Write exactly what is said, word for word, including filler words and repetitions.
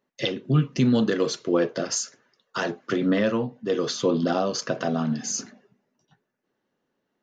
El último de los poetas al primero de los soldados catalanes.